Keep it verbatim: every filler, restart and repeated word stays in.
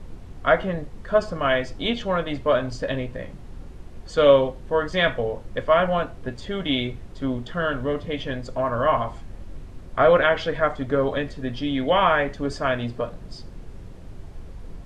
I can customize each one of these buttons to anything. So, for example, if I want the two D to turn rotations on or off, I would actually have to go into the G U I to assign these buttons.